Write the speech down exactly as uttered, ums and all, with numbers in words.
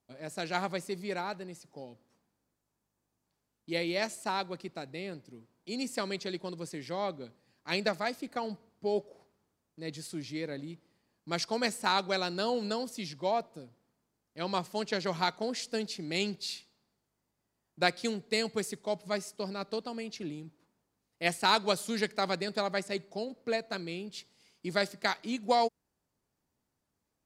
essa jarra vai ser virada nesse copo. E aí essa água que está dentro, inicialmente ali quando você joga, ainda vai ficar um pouco, né, de sujeira ali, mas como essa água ela não, não se esgota, é uma fonte a jorrar constantemente, daqui a um tempo esse copo vai se tornar totalmente limpo. Essa água suja que estava dentro, ela vai sair completamente e vai ficar igual